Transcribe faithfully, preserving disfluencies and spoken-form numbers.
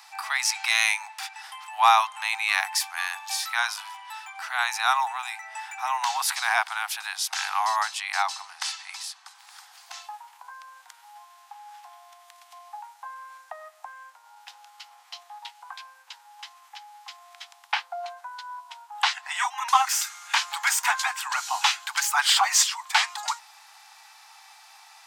crazy gang, wild maniacs, man. These guys are crazy. I don't really, I don't know what's gonna happen after this, man. R R G Alchemist, peace. Hey, Junge Max, du bist kein Battle-Rapper. Du bist ein Scheiß-Student und